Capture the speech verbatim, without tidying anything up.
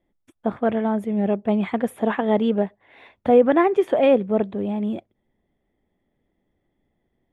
استغفر الله العظيم يا رب، يعني حاجة الصراحة غريبة. طيب انا عندي سؤال برضو يعني.